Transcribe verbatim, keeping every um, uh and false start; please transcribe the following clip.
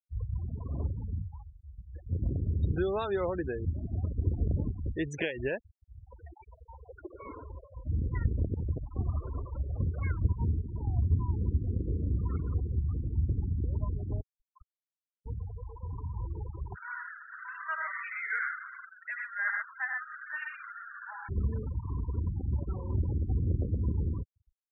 Do you love your holiday? It's great, yeah?